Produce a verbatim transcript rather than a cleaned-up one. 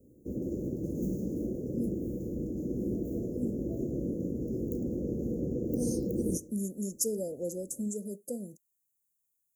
你你这个我觉得冲击会更